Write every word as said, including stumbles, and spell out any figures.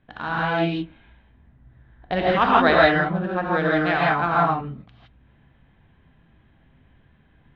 I, and a copywriter, I'm with a copywriter right now, um,